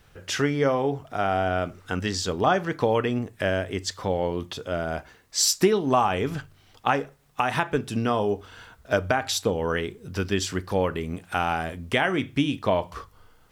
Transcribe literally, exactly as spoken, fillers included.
trio, uh, and this is a live recording. Uh, it's called uh, Still Live. I I happen to know a backstory to this recording. Uh, Gary Peacock